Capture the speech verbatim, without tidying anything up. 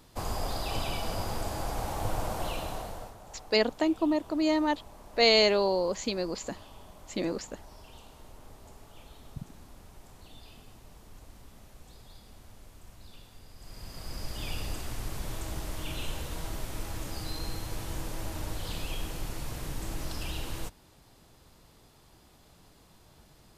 Experta en comer comida de mar, pero sí me gusta, sí me gusta.